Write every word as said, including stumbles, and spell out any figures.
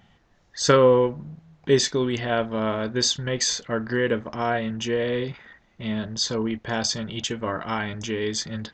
So basically we have uh, this makes our grid of I and J, and so we pass in each of our I and J's into